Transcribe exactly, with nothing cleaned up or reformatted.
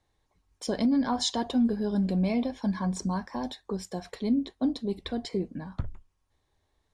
Zur Innenausstattung gehören Gemälde von Hans Marquardt, Gustav Klimt und Viktor Tilgner.